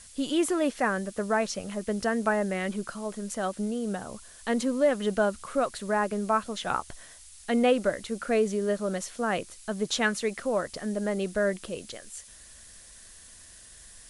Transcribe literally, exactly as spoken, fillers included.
He easily found that the writing had been done by a man who called himself Nemo, and who lived above Crook's rag and bottle shop, a neighbor to crazy little Miss Flite of the Chancery Court and the many bird cages.